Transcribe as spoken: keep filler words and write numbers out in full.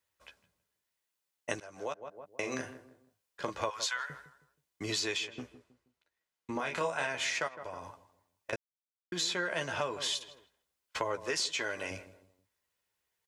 And I'm welcoming composer, musician, Michael Ash Sharbaugh as producer and host for this journey